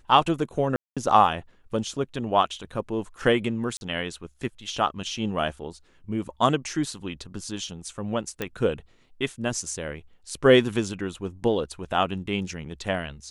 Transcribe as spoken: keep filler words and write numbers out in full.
Out of the corner of his eye, von Schlichten watched a couple of Kragan mercenaries with fifty-shot machine rifles move unobtrusively to positions from whence they could, if necessary, spray the visitors with bullets without endangering the Terrans.